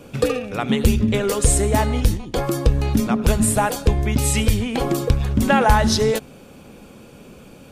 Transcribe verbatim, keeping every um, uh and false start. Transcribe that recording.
L'Amérique et l'Océanie, n'apprennent ça tout petit, dans la G.